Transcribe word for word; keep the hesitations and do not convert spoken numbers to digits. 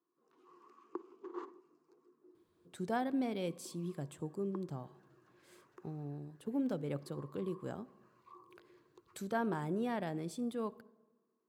두다르멜의 지위가 조금 더 어, 조금 더 매력적으로 끌리고요. 두다마니아라는 신족